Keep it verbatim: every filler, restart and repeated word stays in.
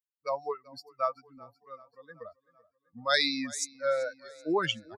dar uma, uma estudada de novo para lembrar. Mas uh, hoje, a